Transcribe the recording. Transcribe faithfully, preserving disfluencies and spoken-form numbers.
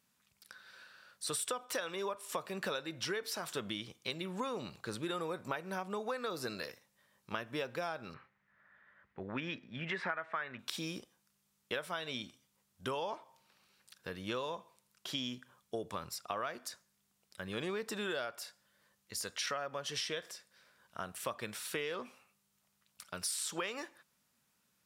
So stop telling me what fucking color the drapes have to be in the room, because we don't know. It mightn't have no windows in there. Might be a garden. But we, you just had to find the key. You had to find the door that your key opens. All right? And the only way to do that is to try a bunch of shit and fucking fail and swing